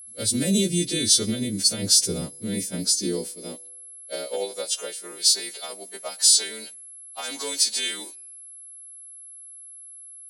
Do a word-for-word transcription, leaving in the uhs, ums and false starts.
as many of you do. So many thanks to that. Many thanks to you all for that. Uh, all of that's gratefully received. I will be back soon. I'm going to do